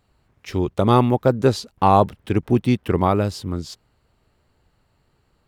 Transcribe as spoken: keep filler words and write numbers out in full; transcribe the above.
چھُ تمام مُقدس آب تِروُپتی تِروٗمالاہس منٛز۔